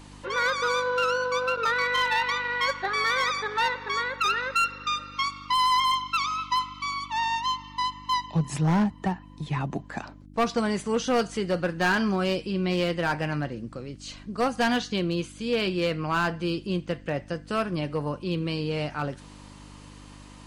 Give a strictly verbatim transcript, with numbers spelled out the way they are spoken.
Od zlata jabuka. Poštovani slušalci, dobar dan, moje ime je Dragana Marinković. Gost današnje emisije je mladi interpretator, njegovo ime je Aleksandar